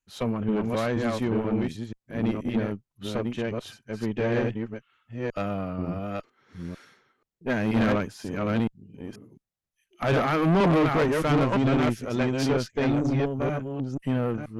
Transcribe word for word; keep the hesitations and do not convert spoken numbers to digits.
someone who advises you on any you know subjects every day. Uh, yeah, you know, like see, I I I'm not a great fan of you know these Alexa things, you know.